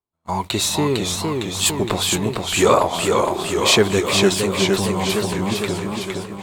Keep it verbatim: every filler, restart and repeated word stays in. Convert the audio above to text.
Encaissé, encaissé, disproportionné, disproportionné, chef d'accusation, chef d'accusation,